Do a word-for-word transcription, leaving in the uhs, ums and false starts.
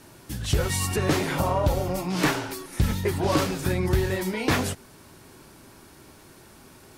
Just stay home if one thing really means